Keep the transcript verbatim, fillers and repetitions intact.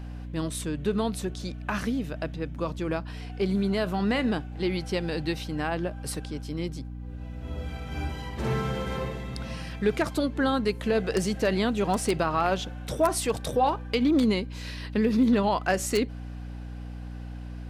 Mais on se demande ce qui arrive à Pep Guardiola, éliminé avant même les huitièmes de finale, ce qui est inédit. Le carton plein des clubs italiens durant ces barrages, trois sur trois éliminés. Le Milan A C